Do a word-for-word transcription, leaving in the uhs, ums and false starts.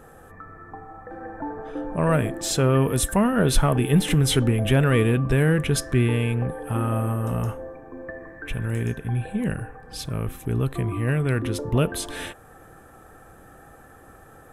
Alright, so as far as how the instruments are being generated, they're just being uh, generated in here. So if we look in here, they're just blips.